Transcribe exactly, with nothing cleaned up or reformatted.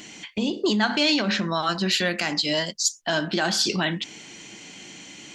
诶，你那边有什么就是感觉呃比较喜欢